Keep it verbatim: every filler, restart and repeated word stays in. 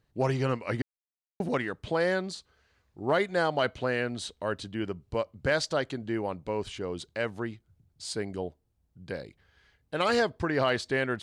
What are you going to, are you gonna, what are your plans? Right now, my plans are to do the b- best I can do on both shows every single day. And I have pretty high standards